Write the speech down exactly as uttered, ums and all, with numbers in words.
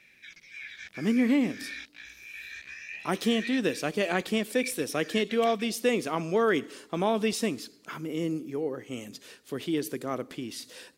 I'm in your hands. I can't do this. I can't, I can't fix this. I can't do all these things. I'm worried. I'm all of these things. I'm in your hands, for he is the God of peace.